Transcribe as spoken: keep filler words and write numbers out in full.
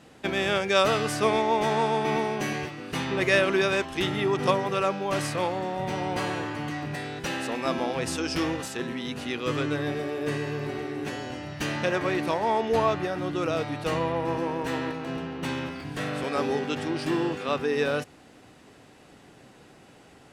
Aimait un garçon, la guerre lui avait pris au temps de la moisson. Son amant et ce jour c'est lui qui revenait. Elle voyait en moi bien au-delà du temps son amour de toujours gravé à